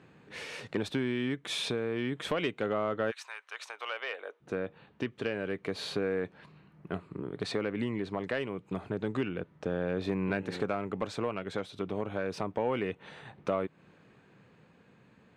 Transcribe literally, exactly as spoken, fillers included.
kindlasti üks, üks valik, aga, aga eks neid, eks neid ole veel, et tipptreenerid, kes, noh, kes ei ole veel Inglismaal käinud, noh, need on küll, et siin näiteks, keda on ka Barcelonaga seostatud Jorge Sampaoli, ta